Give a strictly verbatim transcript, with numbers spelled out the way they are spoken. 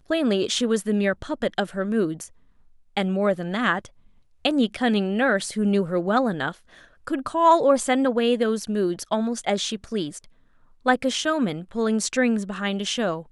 Plainly, she was the mere puppet of her moods. And more than that, any cunning nurse who knew her well enough could call or send away those moods almost as she pleased, like a showman pulling strings behind a show.